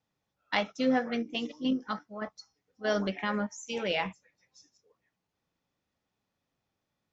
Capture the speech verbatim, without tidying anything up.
I too have been thinking of what will become of Celia.